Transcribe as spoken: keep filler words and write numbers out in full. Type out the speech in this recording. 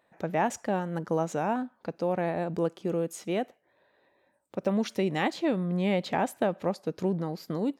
повязка на глаза, которая блокирует свет, потому что иначе мне часто просто трудно уснуть,